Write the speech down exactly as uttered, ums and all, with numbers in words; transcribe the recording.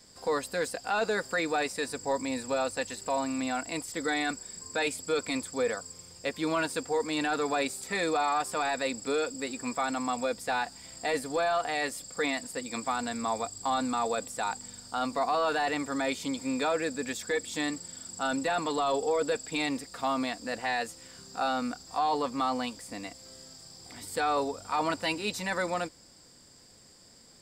Of course, there's other free ways to support me as well, such as following me on Instagram, Facebook, and Twitter. If you want to support me in other ways too, I also have a book that you can find on my website, as well as prints that you can find on my, on my website. Um, for all of that information, you can go to the description um, down below, or the pinned comment that has um, all of my links in it. So I want to thank each and every one of